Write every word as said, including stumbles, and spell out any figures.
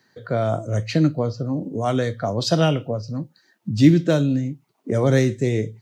యొక్క రక్షణ కోసం, వాళ్ళ యొక్క అవసరాల కోసం జీవితాలని ఎవరైతే